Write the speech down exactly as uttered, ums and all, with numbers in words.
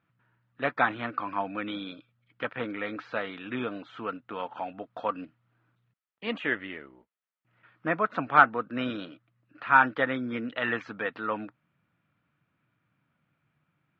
และการเรียนของเฮามื้อนี้จะเพ่งเล็งใส่เรื่องส่วนตัวของบุคคล Interview ในบทสัมภาษณ์บทนี้ท่านจะได้ยิน Elizabeth ลม